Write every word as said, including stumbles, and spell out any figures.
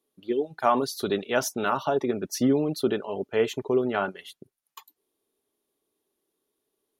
Regierung kam es zu den ersten nachhaltigen Beziehungen zu den europäischen Kolonialmächten.